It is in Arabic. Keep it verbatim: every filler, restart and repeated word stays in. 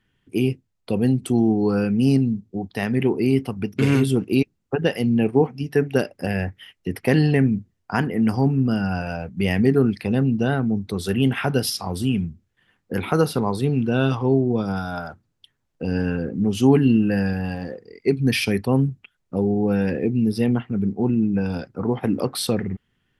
ايه؟ طب انتوا آه، مين وبتعملوا ايه؟ طب امم. بتجهزوا لايه؟ بدأ ان الروح دي تبدأ آه، تتكلم عن ان هم آه، بيعملوا الكلام ده منتظرين حدث عظيم. الحدث العظيم ده هو آه، نزول آه، ابن الشيطان، او آه، ابن زي ما احنا بنقول آه، الروح الاكثر